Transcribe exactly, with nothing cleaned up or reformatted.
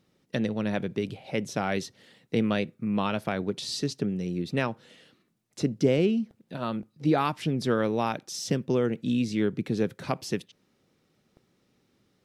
and they want to have a big head size, they might modify which system they use. Now, today, um, the options are a lot simpler and easier because of cups have